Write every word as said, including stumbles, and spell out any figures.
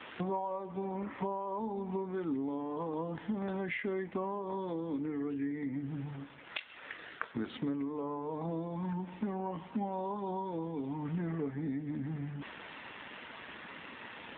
بعد فأعوذ بالله من الشيطان الرجيم بسم الله الرحمن الرحيم